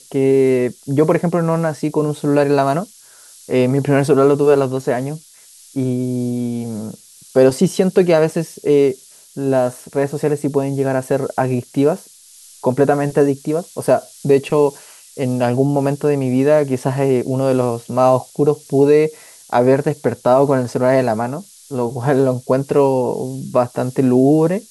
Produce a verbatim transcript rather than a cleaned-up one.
que yo, por ejemplo, no nací con un celular en la mano. Eh, mi primer celular lo tuve a los doce años. Y... Pero sí siento que a veces eh, las redes sociales sí pueden llegar a ser adictivas, completamente adictivas. O sea, de hecho, en algún momento de mi vida, quizás eh, uno de los más oscuros, pude haber despertado con el celular en la mano, lo cual lo encuentro bastante lúgubre.